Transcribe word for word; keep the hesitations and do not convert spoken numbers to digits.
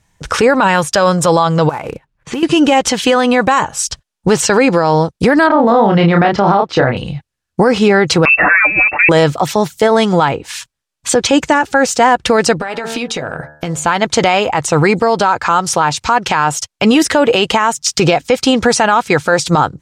with clear milestones along the way, so you can get to feeling your best. With Cerebral, you're not alone in your mental health journey. We're here to live a fulfilling life. So take that first step towards a brighter future and sign up today at Cerebral.com slash podcast and use code ACAST to get fifteen percent off your first month.